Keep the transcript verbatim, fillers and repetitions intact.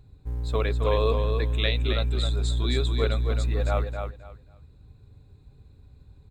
Sobre todo, de Klein durante sus estudios fueron considerables.